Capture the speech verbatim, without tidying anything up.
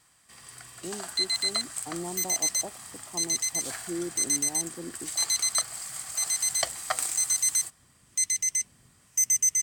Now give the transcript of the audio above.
In addition, a number of extra comics have appeared in random issues.